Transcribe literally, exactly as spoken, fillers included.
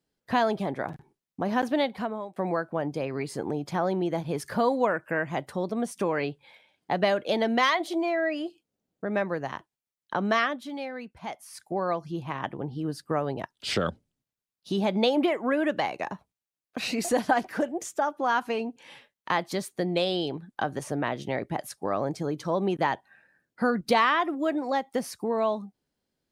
Kyle and Kendra. My husband had come home from work one day recently telling me that his coworker had told him a story about an imaginary, remember that, imaginary pet squirrel he had when he was growing up. Sure. He had named it Rutabaga. She said, I couldn't stop laughing at just the name of this imaginary pet squirrel until he told me that her dad wouldn't let the squirrel